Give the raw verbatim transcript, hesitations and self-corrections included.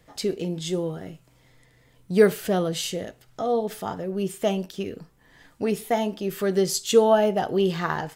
to enjoy your fellowship. Oh, Father, we thank you. We thank you for this joy that we have